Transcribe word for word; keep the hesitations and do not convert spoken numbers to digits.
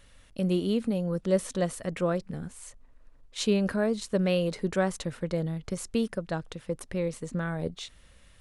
In the evening, with listless adroitness, she encouraged the maid who dressed her for dinner to speak of Doctor Fitzpierce's marriage,